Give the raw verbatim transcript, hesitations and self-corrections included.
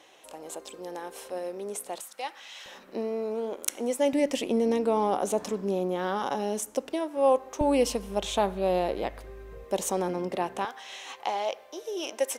Zostanie zatrudniona w ministerstwie. Nie znajduje też innego zatrudnienia. Stopniowo czuje się w Warszawie jak persona non grata i decyduje